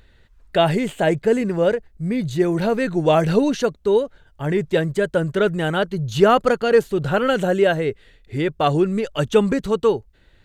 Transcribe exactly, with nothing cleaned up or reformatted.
काही सायकलींवर मी जेवढा वेग वाढवू शकतो आणि त्यांच्या तंत्रज्ञानात ज्या प्रकारे सुधारणा झाली आहे हे पाहून मी अचंबित होतो.